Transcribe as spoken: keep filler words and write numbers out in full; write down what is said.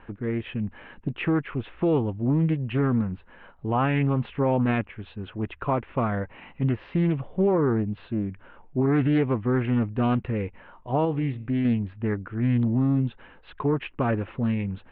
conflagration, the church was full of wounded Germans lying on straw mattresses which caught fire, and a scene of horror ensued, worthy of a version of Dante. All these beings, their green wounds scorched by the flames,